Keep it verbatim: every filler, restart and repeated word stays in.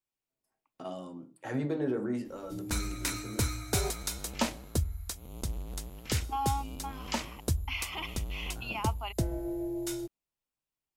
Um, have you been to the re- uh, the recently? Um, yeah, but.